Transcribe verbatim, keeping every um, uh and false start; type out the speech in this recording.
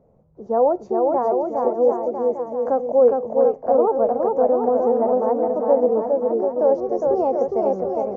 Я очень рада, какой какой робот, который может нормально поговорить. Не то, что с некоторыми.